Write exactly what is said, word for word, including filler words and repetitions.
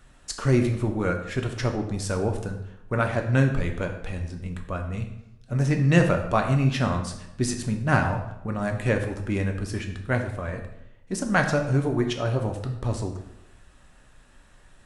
Its craving for work should have troubled me so often when I had no paper, pens and ink by me, and that it never, by any chance, visits me now when I am careful to be in a position to gratify it, is a matter over which I have often puzzled.